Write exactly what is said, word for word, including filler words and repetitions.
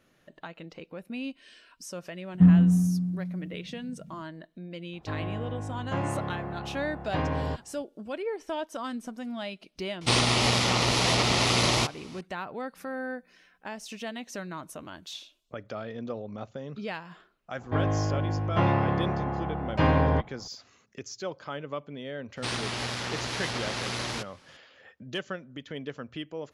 I can take with me. So if anyone has recommendations on mini tiny little saunas, I'm not sure. But so what are your thoughts on something like D I M? Would that work for estrogenics or not so much? Like diindole methane? Yeah. I've read studies about it. I didn't include it in my book because it's still kind of up in the air in terms of, it's tricky, I think, you know, different between different people. Of